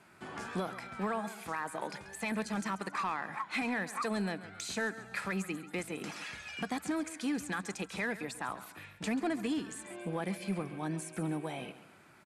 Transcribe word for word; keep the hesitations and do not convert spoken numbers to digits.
Look, we're all frazzled. Sandwich on top of the car. Hanger still in the shirt, crazy busy. But that's no excuse not to take care of yourself. Drink one of these. What if you were one spoon away?